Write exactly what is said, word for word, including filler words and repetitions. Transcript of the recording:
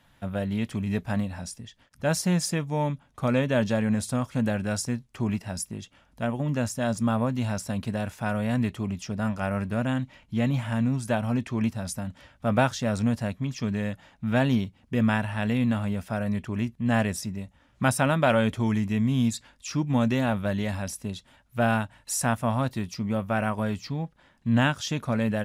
اولیه تولید پنیر هستش. دسته سوم کالای در جریان ساخت یا در دسته تولید هستش. در واقع اون دسته از موادی هستن که در فرایند تولید شدن قرار دارن، یعنی هنوز در حال تولید هستن و بخشی از اونها تکمیل شده ولی به مرحله نهایی فرایند تولید نرسیده. مثلا برای تولید میز چوب ماده اولیه هستش و صفحات چوب یا ورقای چوب نقش کالای در